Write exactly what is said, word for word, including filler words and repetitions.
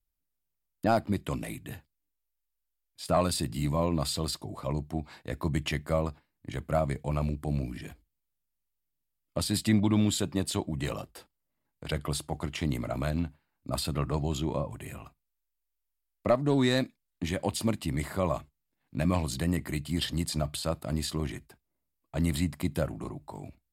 Nějak mi to nejde. Stále se díval na selskou chalupu, jako by čekal, že právě ona mu pomůže. Asi s tím budu muset něco udělat, řekl s pokrčením ramen, nasedl do vozu a odjel. Pravdou je, že od smrti Michala nemohl Zdeněk Rytíř nic napsat ani složit, ani vzít kytaru do rukou.